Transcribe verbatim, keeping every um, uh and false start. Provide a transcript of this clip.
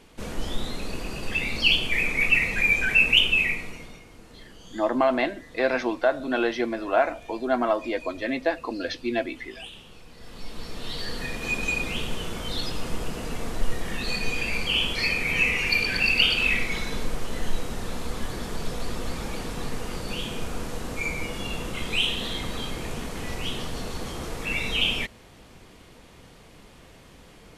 Normalment és resultat d'una lesió medul·lar o d'una malaltia congènita com l'espina bífida.